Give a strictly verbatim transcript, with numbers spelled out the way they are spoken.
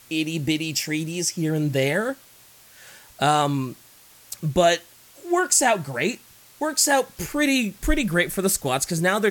itty-bitty treaties here and there. Um, but works out great. Works out pretty pretty great for the squats, because now they're